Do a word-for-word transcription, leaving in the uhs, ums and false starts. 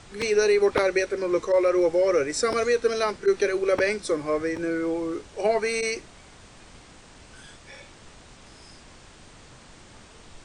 vidare i vårt arbete med lokala råvaror. I samarbete med lantbrukare Ola Bengtsson har vi nu har vi